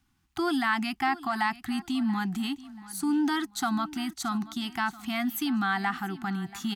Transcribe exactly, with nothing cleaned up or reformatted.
तो लागेका कलाकृति मध्ये सुन्दर चमकले चम्किएका फ्यान्सी मालाहरू पनि थिए।